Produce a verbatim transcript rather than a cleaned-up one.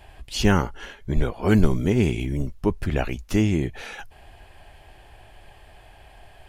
obtient une renommée et une popularité